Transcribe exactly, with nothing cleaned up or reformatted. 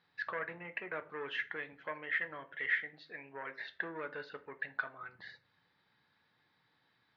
This coordinated approach to information operations involves two other supporting commands.